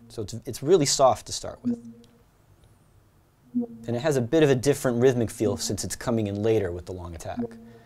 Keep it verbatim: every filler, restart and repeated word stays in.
So it's, it's really soft to start with. And it has a bit of a different rhythmic feel since it's coming in later with the long attack.